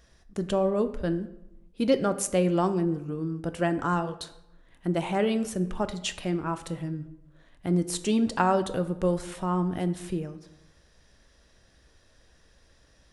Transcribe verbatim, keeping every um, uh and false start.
The door open. He did not stay long in the room, but ran out, and the herrings and pottage came after him, and it streamed out over both farm and field.